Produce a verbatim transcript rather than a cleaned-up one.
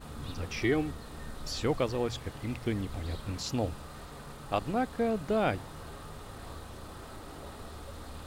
Зачем? Все казалось каким-то непонятным сном. Однако, да...